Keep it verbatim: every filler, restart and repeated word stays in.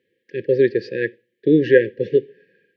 A pozrite sa, jak túžia po,